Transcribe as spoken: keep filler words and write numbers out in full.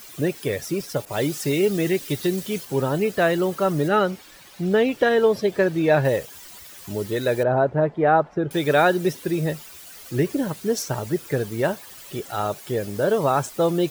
ने कैसी सफाई से मेरे किचन की पुरानी टाइलों का मिलान नई टाइलों से कर दिया है। मुझे लग रहा था कि आप सिर्फ एक राजमिस्त्री हैं, लेकिन आपने साबित कर दिया कि आपके अंदर वास्तव में